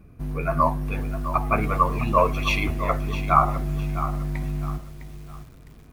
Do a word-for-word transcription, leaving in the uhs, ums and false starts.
Quella notte apparivano illogici e affrettati.